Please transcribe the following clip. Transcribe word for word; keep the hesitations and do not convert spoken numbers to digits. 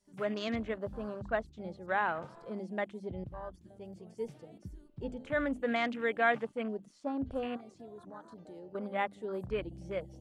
When the image of the thing in question is aroused, inasmuch as it involves the thing's existence, it determines the man to regard the thing with the same pain as he was wont to do when it actually did exist.